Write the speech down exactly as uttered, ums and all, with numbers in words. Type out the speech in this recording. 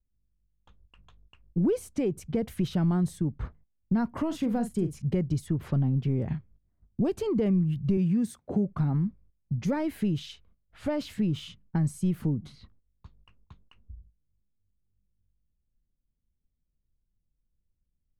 Which state get fisherman soup? Na Cross River State get the soup for Nigeria. Wetin dem dey use cook am? Dry fish, fresh fish and seafood.